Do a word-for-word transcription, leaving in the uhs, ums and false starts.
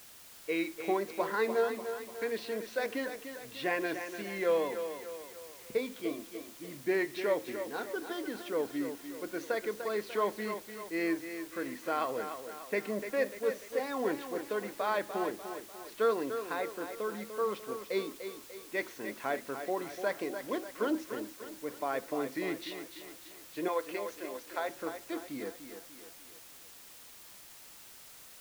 Eight points behind them, finishing second, Geneseo, taking the big trophy. Not the biggest trophy, but the second place trophy is pretty solid. Taking fifth was Sandwich with thirty-five points. Sterling tied for thirty-first with eight. Dixon tied for forty-second with Princeton with five points each. Genoa Kingston was tied for fiftieth